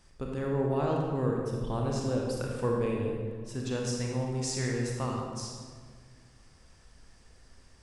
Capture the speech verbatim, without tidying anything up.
But there were wild words upon his lips that forbade it, suggesting only serious thoughts.